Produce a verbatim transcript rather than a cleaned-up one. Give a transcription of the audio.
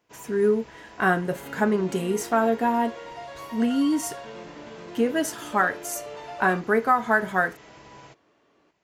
through um, the coming days, Father God, please give us hearts, um, break our hard hearts